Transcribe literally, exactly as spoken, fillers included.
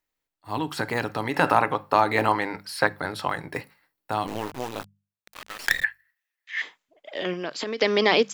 Haluatko sä kertoa, mitä tarkoittaa genomin sekvensointi? Tämä on mulle... No se, miten minä itse